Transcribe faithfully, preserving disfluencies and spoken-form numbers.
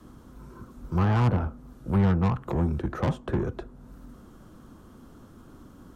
My Ada, we are not going to trust to it.